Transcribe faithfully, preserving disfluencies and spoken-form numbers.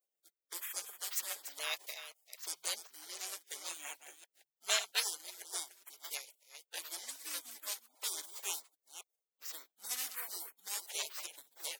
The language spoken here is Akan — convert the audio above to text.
So then we never pay you. Now they will never go to the day. And the new people don't think. So, no, no, no, no, can't see the day.